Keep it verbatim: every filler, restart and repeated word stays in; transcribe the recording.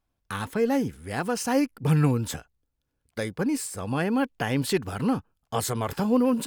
आफैलाई व्यावसायिक भन्नुहुन्छ तैपनि समयमा टाइमसिट भर्न असमर्थ हुनुहुन्छ।